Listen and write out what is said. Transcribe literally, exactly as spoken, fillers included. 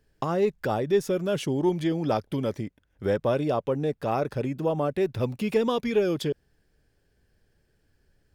આ એક કાયદેસરના શોરૂમ જેવું લાગતું નથી. વેપારી આપણને કાર ખરીદવા માટે ધમકી કેમ આપી રહ્યો છે?